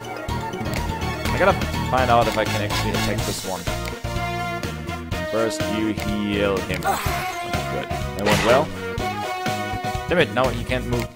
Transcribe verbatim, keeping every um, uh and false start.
I gotta find out if I can actually attack this one. First, you heal him. Okay, good. That went well. Damn it, now he can't move